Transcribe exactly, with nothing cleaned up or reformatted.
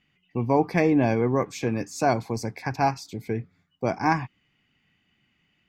The volcano eruption itself was a catastrophe, but ash